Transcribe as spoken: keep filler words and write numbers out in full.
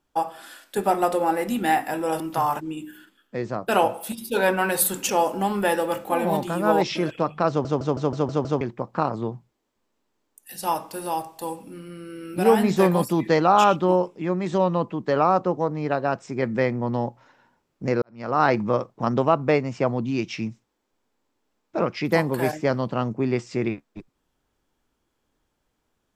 tu hai parlato male di me e allora contarmi. Esatto. Però, visto che non è su ciò, non vedo per quale No, canale motivo. scelto a caso, so- so- so- so- so- so- scelto a caso. Esatto, esatto. Mm, Io mi veramente sono cose che non facciamo. tutelato, io mi sono tutelato con i ragazzi che vengono nella mia live. Quando va bene siamo dieci, però ci tengo Ok. che stiano tranquilli e seri.